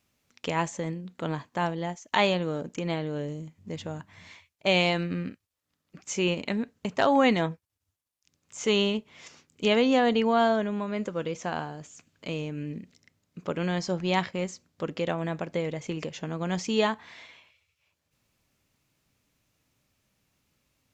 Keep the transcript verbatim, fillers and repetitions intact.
que hacen con las tablas. Hay algo, tiene algo de, de yoga. Em, sí, em, está bueno. Sí, y había averiguado en un momento por esas, em, por uno de esos viajes, porque era una parte de Brasil que yo no conocía.